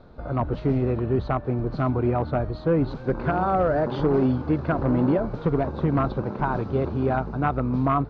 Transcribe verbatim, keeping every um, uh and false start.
an opportunity to do something with somebody else overseas. The car actually did come from India. It took about two months for the car to get here, another month